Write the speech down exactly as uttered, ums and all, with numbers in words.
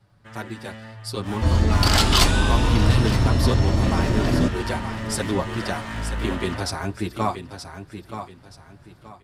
ท่านที่จะสวดมนต์ออนไลน์ก็พิมพ์ได้เลยครับสวดมนต์ออนไลน์เลยหรือจะสะดวกที่จะพิมพ์เป็นภาษาอังกฤษก็เป็นภาษาอังกฤษก็